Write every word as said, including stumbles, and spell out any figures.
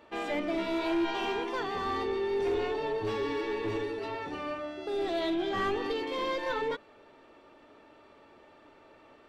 แสดงแข่งขันเบื้องหลังที่เธอทำ